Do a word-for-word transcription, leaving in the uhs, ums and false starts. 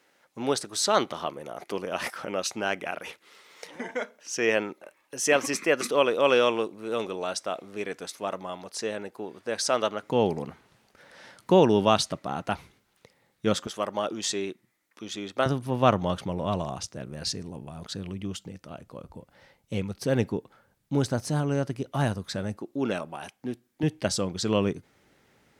Mä muistan, kun Santahaminaan tuli aikoinaan snägäri. Siihen, siellä siis tietysti oli, oli ollut jonkinlaista viritystä varmaan, mutta siihen niin kuin, tiedätkö, Santahaminan koulun, kouluun vastapäätä, joskus varmaan ysi, ysi, mä en tiedä varmaan, onko mä ollut ala-asteella vielä silloin vai onko se ollut just niitä aikoja, kun ei, mutta se niin kuin, muistan, että sehän oli jotenkin ajatuksia niin kuin unelma, että nyt, nyt tässä on, kun silloin oli